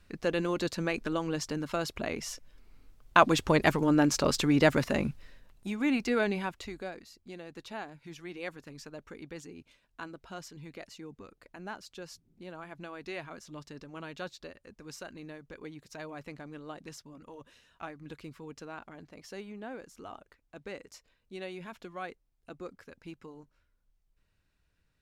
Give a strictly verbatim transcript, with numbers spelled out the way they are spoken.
that in order to make the long list in the first place, at which point everyone then starts to read everything, you really do only have two goes. You know, the chair who's reading everything, so they're pretty busy, and the person who gets your book. And that's just, you know, I have no idea how it's allotted. And when I judged it, there was certainly no bit where you could say, oh, I think I'm going to like this one, or I'm looking forward to that or anything. So you know it's luck a bit. You know, you have to write a book that people